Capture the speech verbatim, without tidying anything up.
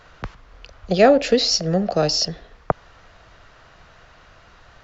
я учусь в седьмом классе